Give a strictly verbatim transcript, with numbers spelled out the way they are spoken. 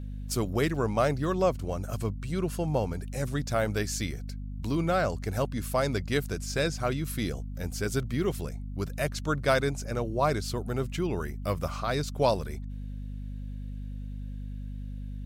It's a way to remind your loved one of a beautiful moment every time they see it. Blue Nile can help you find the gift that says how you feel and says it beautifully, with expert guidance and a wide assortment of jewelry of the highest quality.